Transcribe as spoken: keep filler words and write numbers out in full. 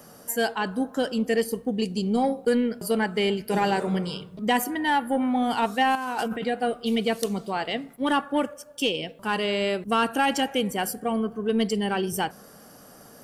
să aducă interesul public din nou în zona de litoral a României. De asemenea, vom avea în perioada imediat următoare un raport cheie care va atrage atenția asupra unor probleme generalizate.